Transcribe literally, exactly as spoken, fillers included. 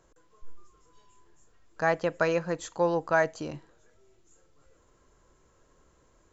катя поехать в школу кати